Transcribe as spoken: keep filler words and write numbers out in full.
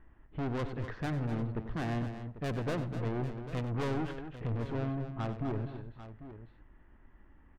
He was examining the plan, evidently engrossed in his own ideas.